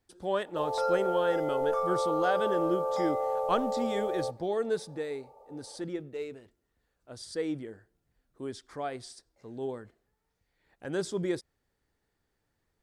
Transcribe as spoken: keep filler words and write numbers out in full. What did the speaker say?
point, and I'll explain why in a moment. Verse eleven in Luke two, unto you is born this day in the city of David a Savior, who is Christ the Lord. And this will be a